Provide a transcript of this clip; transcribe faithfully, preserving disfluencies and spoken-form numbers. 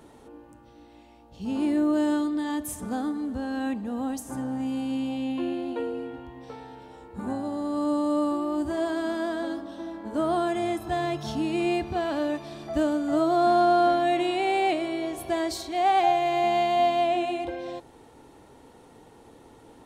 He will not slumber nor sleep. Oh, the Lord is thy keeper, the Lord is thy shade.